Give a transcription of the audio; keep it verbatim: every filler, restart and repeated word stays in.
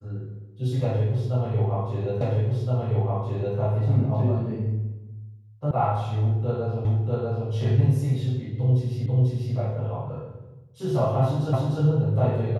就是感觉不是那么友好，觉得感觉不是那么友好，觉得它非常的嗯，傲慢。对对对，但打球的那种的那种全面性是比东契奇东契奇来的好的，至少他是真是真的能带队的。